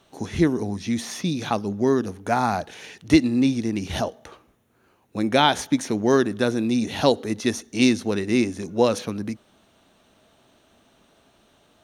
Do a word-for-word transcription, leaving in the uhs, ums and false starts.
heroes, you see how the word of God didn't need any help. When God speaks a word, it doesn't need help. It just is what it is. It was from the beginning.